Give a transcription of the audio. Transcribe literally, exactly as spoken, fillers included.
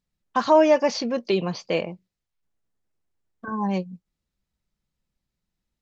母親が渋っていまして、はい。